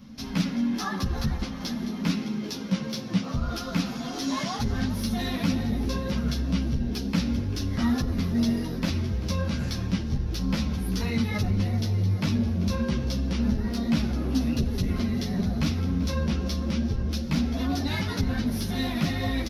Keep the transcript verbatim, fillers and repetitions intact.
Never understand.